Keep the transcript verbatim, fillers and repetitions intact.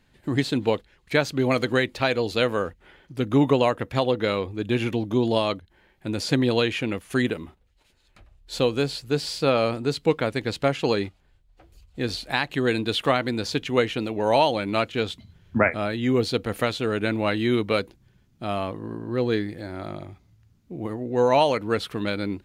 recent book, which has to be one of the great titles ever, The Google Archipelago, The Digital Gulag, and the Simulation of Freedom. So this this uh, this book, I think especially, is accurate in describing the situation that we're all in, not just right. uh, you as a professor at N Y U, but uh, really uh, we're, we're all at risk from it. And